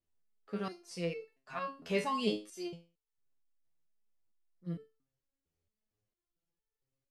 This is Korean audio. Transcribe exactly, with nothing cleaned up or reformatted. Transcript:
그렇지. 강, 개성이 있지. 음.